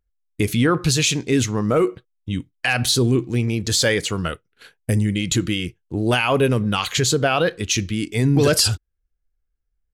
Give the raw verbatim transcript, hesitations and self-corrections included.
If your position is remote, you absolutely need to say it's remote, and you need to be loud and obnoxious about it. It should be in well, the let's, t-